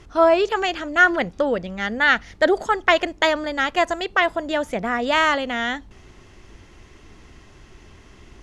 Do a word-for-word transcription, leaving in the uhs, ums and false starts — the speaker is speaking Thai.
เฮ้ยทำไมทำหน้าเหมือนตูดอย่างนั้นน่ะแต่ทุกคนไปกันเต็มเลยนะแกจะไม่ไปคนเดียวเสียดายแย่เลยนะ